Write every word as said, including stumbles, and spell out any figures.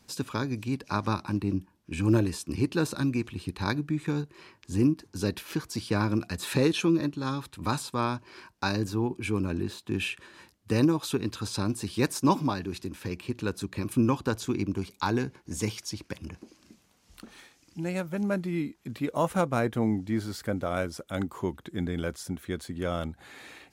Die erste Frage geht aber an den Journalisten. Hitlers angebliche Tagebücher sind seit vierzig Jahren als Fälschung entlarvt. Was war also journalistisch dennoch so interessant, sich jetzt nochmal durch den Fake Hitler zu kämpfen, noch dazu eben durch alle sechzig Bände? Naja, wenn man die, die Aufarbeitung dieses Skandals anguckt in den letzten vierzig Jahren,